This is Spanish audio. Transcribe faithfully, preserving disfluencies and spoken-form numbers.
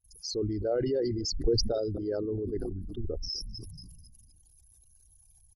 solidaria y dispuesta al diálogo de culturas.